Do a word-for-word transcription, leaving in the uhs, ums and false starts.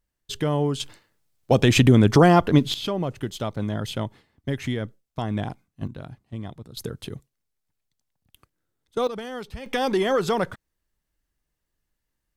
goes, what they should do in the draft. I mean, so much good stuff in there. So make sure you find that and uh, hang out with us there too. So the Bears take on the Arizona